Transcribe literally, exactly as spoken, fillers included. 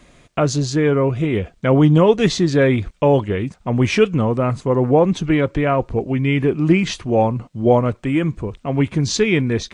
as a zero here. Now we know this is a OR gate, and we should know that for a one to be at the output we need at least one one at the input, and we can see in this